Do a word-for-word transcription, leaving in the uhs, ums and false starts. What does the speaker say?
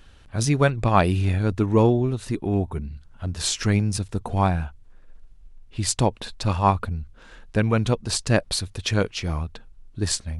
As he went by, he heard the roll of the organ and the strains of the choir. He stopped to hearken, then went up the steps of the churchyard, listening.